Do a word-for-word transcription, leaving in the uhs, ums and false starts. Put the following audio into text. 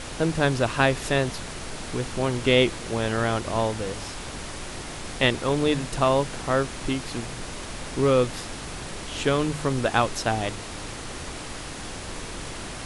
Sometimes a high fence with one gate went around all this, and only the tall carved peaks of roofs shone from the outside.